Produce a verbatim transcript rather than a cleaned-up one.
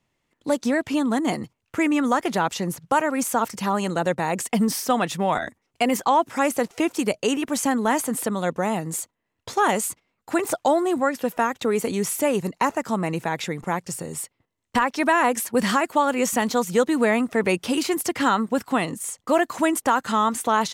Like European linen, premium luggage options, buttery soft Italian leather bags, and so much more. And is all priced at fifty to eighty percent less than similar brands. Plus, Quince only works with factories that use safe and ethical manufacturing practices. Pack your bags with high-quality essentials you'll be wearing for vacations to come with Quince. Go to quince.com slash